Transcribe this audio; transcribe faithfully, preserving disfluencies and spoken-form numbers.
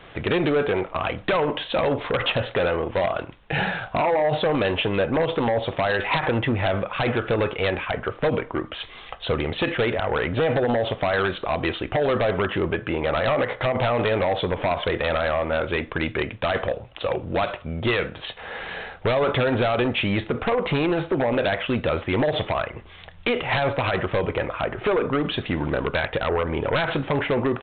to get into it, and I don't, so we're just going to move on. I'll also mention that most emulsifiers happen to have hydrophilic and hydrophobic groups. Sodium citrate, our example emulsifier, is obviously polar by virtue of it being an ionic compound, and also the phosphate anion has a pretty big dipole. So what gives? Well, it turns out in cheese, the protein is the one that actually does the emulsifying. It has the hydrophobic and the hydrophilic groups. If you remember back to our amino acid functional group